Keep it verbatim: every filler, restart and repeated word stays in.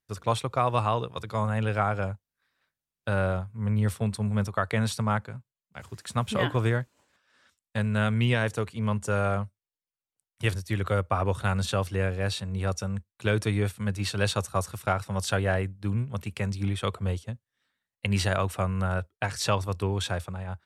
dat klaslokaal wel haalden. Wat ik al een hele rare uh, manier vond om met elkaar kennis te maken. Maar goed, ik snap ze ja. ook wel weer. En uh, Mia heeft ook iemand... Uh, die heeft natuurlijk uh, Pabo gedaan, een zelflerares. En die had een kleuterjuf met die ze les had gehad gevraagd van wat zou jij doen? Want die kent jullie ook een beetje. En die zei ook van uh, eigenlijk hetzelfde wat Doris zei. Van nou ja,